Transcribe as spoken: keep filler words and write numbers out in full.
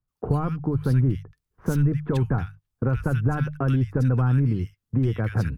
ख्वाबको संगीत सन्दीप चौटा र सज्जाद अली चन्दवानीले दिएका छन्।